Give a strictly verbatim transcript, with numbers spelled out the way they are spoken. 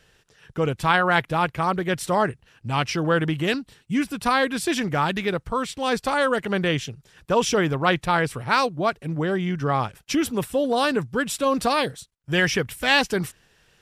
Go to Tire Rack dot com to get started. Not sure where to begin? Use the Tire Decision Guide to get a personalized tire recommendation. They'll show you the right tires for how, what, and where you drive. Choose from the full line of Bridgestone tires. They're shipped fast and